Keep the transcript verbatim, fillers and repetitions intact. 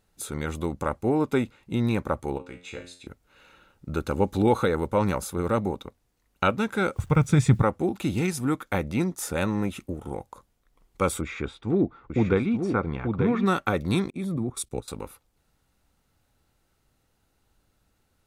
между прополотой и непрополотой частью. До того плохо я выполнял свою работу. Однако в процессе прополки я извлек один ценный урок. По существу, существу удалить сорняк удалить... можно одним из двух способов.